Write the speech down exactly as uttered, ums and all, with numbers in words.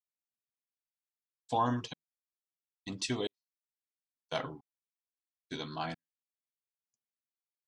formed into a that to the minor.